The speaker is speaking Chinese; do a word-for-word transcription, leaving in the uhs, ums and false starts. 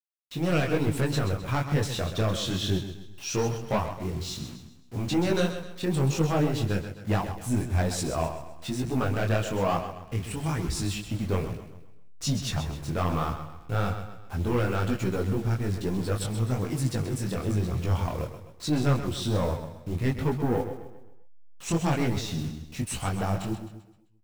今天来跟你分享的 Podcast 小教室是说话练习。我们今天呢，先从说话练习的咬字开始哦。其实不瞒大家说啊，哎，说话也是一种技巧，你知道吗？那很多人啊就觉得录 Podcast 节目只要从头到尾一直讲、一直讲、一直讲就好了。事实上不是哦，你可以透过说话练习去传达出